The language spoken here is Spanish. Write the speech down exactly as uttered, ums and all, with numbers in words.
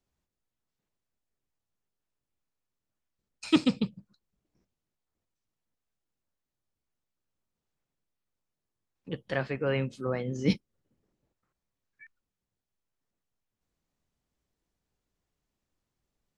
El tráfico de influencia.